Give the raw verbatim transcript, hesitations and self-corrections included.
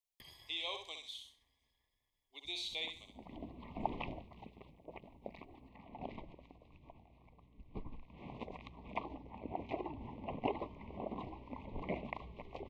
He opens with this statement.